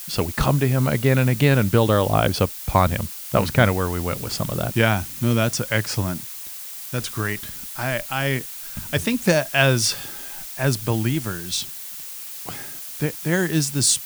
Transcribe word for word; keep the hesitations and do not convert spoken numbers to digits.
So we come to him again and again and build our lives upon him. That was kind of where we went with some of that. Yeah, no, that's excellent. That's great. I I I think that as as believers, there there is this